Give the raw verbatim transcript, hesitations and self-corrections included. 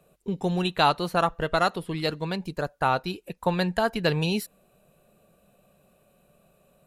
Un comunicato sarà preparato sugli argomenti trattati e commentati dal ministro